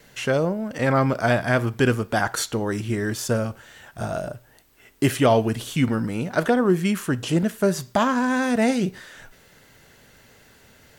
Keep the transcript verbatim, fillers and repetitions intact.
show, and I'm I have a bit of a backstory here, so uh, if y'all would humor me, I've got a review for Jennifer's Body.